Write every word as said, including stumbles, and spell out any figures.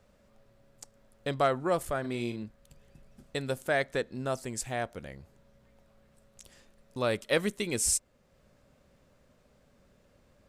And by rough, I mean in the fact that nothing's happening. Like, everything is